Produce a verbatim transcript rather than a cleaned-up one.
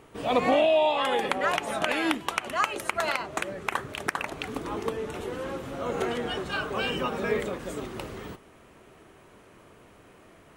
Got a boy! Nice grab! Nice grab! Okay.